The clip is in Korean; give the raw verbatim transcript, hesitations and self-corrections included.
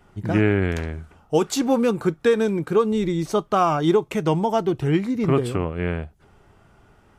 예. 어찌 보면 그때는 그런 일이 있었다 이렇게 넘어가도 될 일인데요. 그렇죠. 예.